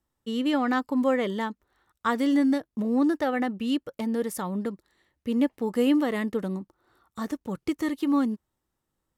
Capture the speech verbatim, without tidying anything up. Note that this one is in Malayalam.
ടി.വി. ഓണാക്കുമ്പോഴെല്ലാം അതിൽ നിന്ന് മൂന്ന് തവണ ബീപ്പ് എന്നൊരു സൗണ്ടും പിന്നെ പുകയും വരാൻ തുടങ്ങും. അത് പൊട്ടിത്തെറിക്കുമോ എ